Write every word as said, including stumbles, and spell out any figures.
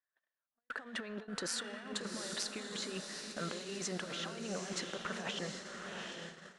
I've come to England to soar out of my obscurity and blaze into a shining light of the profession.